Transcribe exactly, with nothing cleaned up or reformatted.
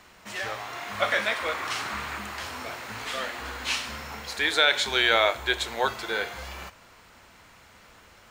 Yeah. Okay, thanks, bud. Sorry. Steve's actually uh, ditching work today.